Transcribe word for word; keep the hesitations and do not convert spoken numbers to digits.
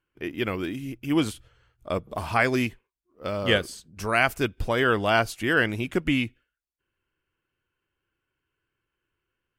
You know, he, he was a, a highly uh, yes. drafted player last year, and he could be